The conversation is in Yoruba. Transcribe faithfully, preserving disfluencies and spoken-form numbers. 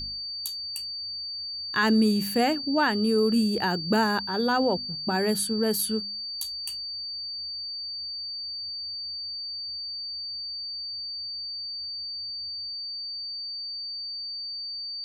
Àmì ìfẹ́ wà ní orí àgbá aláwọ̀ pupa rẹ́súrẹ́sú.